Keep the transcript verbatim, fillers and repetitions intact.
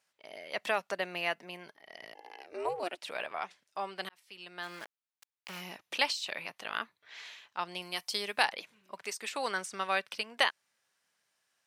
Jag pratade med min eh, mor, tror jag det var, om den här filmen eh, Pleasure heter det, va? Av Ninja Tyrberg. Och diskussionen som har varit kring den.